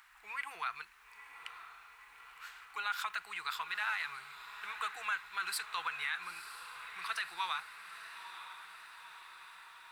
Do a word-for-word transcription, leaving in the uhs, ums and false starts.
กูไม่ถูกอ่ะมันกูรักเขาแต่กูอยู่กับเขาไม่ได้อ่ะมึงแล้วกูมามารู้สึกตัววันนี้มึงมึงเข้าใจกูป่ะวะ